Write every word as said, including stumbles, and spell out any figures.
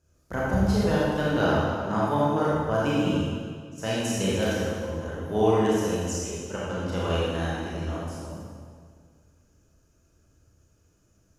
ప్రపంచవ్యాప్తంగా November పదిని science డేగా జరుపుకుంటారు. వరల్డ్ సైన్స్ డే, ప్రపంచ వైజ్ఞానిక దినోత్సవం.